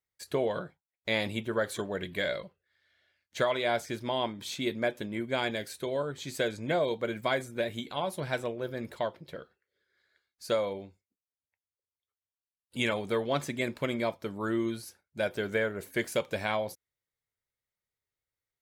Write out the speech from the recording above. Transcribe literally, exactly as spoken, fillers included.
store, and he directs her where to go. Charlie asks his mom if she had met the new guy next door. She says no, but advises that he also has a live-in carpenter. So, you know, they're once again putting up the ruse that they're there to fix up the house.